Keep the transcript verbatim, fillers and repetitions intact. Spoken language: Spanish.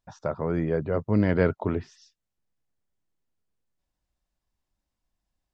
Está jodida. Yo voy a poner Hércules.